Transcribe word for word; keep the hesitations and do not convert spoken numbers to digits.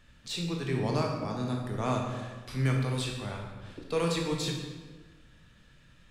친구들이 워낙 많은 학교라 분명 떨어질 거야. 떨어지고 집